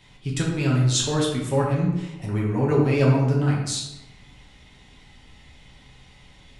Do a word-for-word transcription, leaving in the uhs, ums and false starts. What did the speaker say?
He took me on his horse before him, and we rode away among the knights.